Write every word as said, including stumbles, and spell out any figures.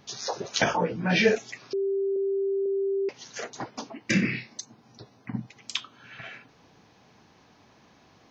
Ah oui, majeur.